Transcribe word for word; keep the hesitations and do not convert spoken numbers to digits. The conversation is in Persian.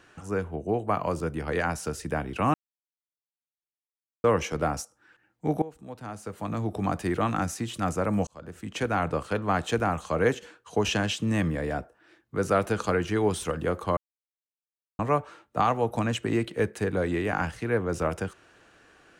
نقض حقوق و آزادی‌های اساسی در ایران دار شده است. او گفت متاسفانه حکومت ایران از هیچ نظر مخالفی چه در داخل و چه در خارج خوشش نمی‌آید. وزارت خارجه استرالیا کار را در واکنش به یک اطلاعیه اخیر وزارت